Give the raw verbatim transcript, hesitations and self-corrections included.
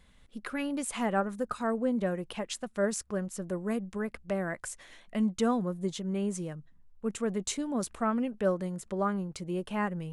He craned his head out of the car window to catch the first glimpse of the red brick barracks and dome of the gymnasium, which were the two most prominent buildings belonging to the academy.